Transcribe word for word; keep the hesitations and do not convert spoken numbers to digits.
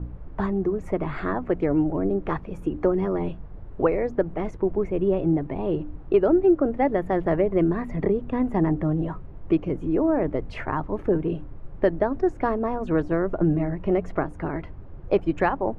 Pan dulce to have with your morning cafecito in L A. Where's the best pupuseria in the Bay? ¿Y dónde encontrar la salsa verde más rica en San Antonio? Because you're the travel foodie. The Delta SkyMiles Reserve American Express card. If you travel,